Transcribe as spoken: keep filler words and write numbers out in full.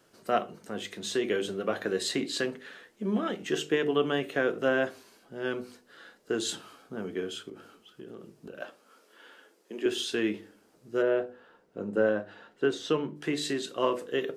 That, as you can see, goes in the back of this heatsink. You might just be able to make out there, um, there's, there we go, so, there. You can just see there and there, there's some pieces of, it